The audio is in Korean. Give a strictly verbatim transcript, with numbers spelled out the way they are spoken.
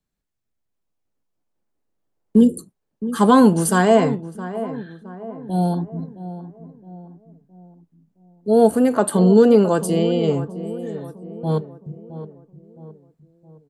아니, 가방 무사해. 어, 어, 그러니까 전문인 거지. 어,